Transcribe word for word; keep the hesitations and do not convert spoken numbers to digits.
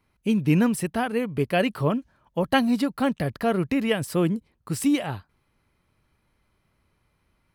ᱤᱧ ᱫᱤᱱᱟᱹᱢ ᱥᱮᱛᱟᱜ ᱨᱮ ᱵᱮᱠᱟᱨᱤ ᱠᱷᱚᱱ ᱚᱴᱟᱝ ᱦᱤᱡᱩᱜ ᱠᱟᱱ ᱴᱟᱴᱠᱟ ᱨᱩᱴᱤ ᱨᱮᱭᱟᱜ ᱥᱚᱧ ᱠᱩᱥᱤᱭᱟᱜᱼᱟ ᱾